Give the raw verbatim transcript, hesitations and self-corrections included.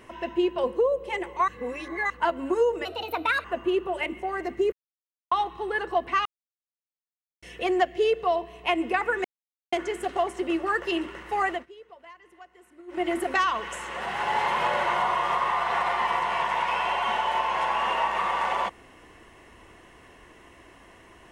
The people who can argue a movement that is about the people and for the people. All political power in the people, and government is supposed to be working for the people. That is what this movement is about.